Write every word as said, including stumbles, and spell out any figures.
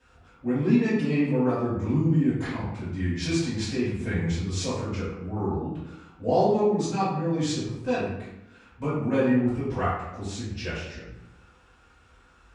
When Lena gave a rather gloomy account of the existing state of things in the suffragette world, Waldo was not merely sympathetic, but ready with a practical suggestion.